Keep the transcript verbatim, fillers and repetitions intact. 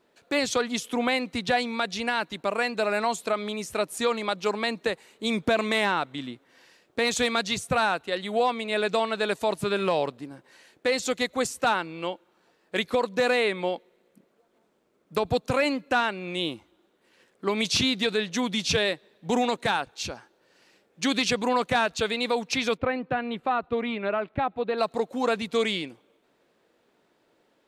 Penso agli strumenti già immaginati per rendere le nostre amministrazioni maggiormente impermeabili. Penso ai magistrati, agli uomini e alle donne delle forze dell'ordine. Penso che quest'anno ricorderemo, dopo trent'anni, l'omicidio del giudice Bruno Caccia. Giudice Bruno Caccia veniva ucciso trent'anni fa a Torino, era il capo della procura di Torino.